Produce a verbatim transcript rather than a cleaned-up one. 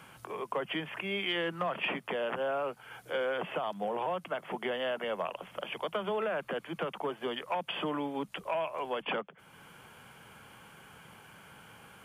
Kaczynszki nagy sikerrel számolhat, meg fogja nyerni a választásokat. Azon lehetett vitatkozni, hogy abszolút, vagy csak